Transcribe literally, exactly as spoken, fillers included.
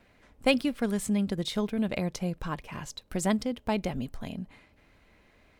Thank you for listening to the Children of Erte podcast, presented by Demiplane.